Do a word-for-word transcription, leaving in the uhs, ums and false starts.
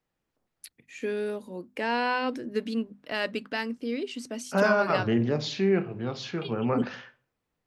Je regarde The Big, euh, Big Bang Theory. Je sais pas si tu as Ah, regardé. mais bien sûr, bien sûr. Ouais, moi,